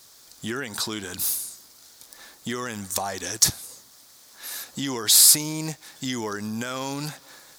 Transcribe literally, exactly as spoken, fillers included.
You're included. You're invited. You are seen. You are known.